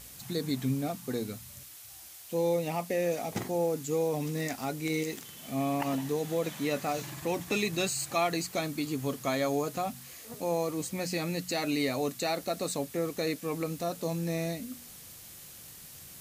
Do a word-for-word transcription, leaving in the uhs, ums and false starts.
Display भी ढूंढना पड़ेगा। तो यहाँ पे आपको जो हमने आगे आ, दो बोर्ड किया था, टोटली दस कार्ड इसका एम पी जी फोर का आया हुआ था और उसमें से हमने चार लिया और चार का तो सॉफ्टवेयर का ही प्रॉब्लम था, तो हमने